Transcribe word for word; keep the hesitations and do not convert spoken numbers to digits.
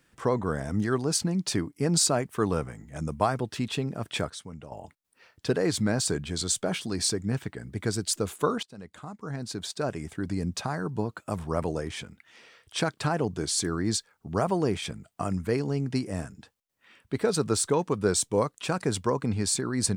program, you're listening to Insight for Living and the Bible teaching of Chuck Swindoll. Today's message is especially significant because it's the first in a comprehensive study through the entire book of Revelation. Chuck titled this series, Revelation, Unveiling the End. Because of the scope of this book, Chuck has broken his series in